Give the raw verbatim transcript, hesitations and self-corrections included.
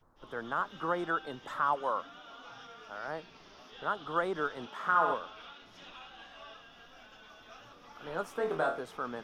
but they're not greater in power. All right? They're not greater in power. I mean, let's think about this for a minute.